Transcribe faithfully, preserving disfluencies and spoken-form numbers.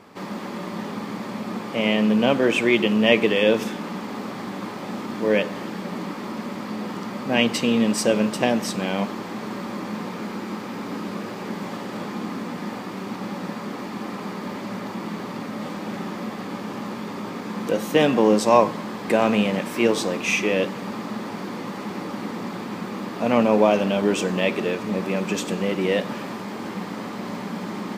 and the numbers read a negative. We're at nineteen and seven tenths now. The thimble is all gummy and it feels like shit. I don't know why the numbers are negative. Maybe I'm just an idiot.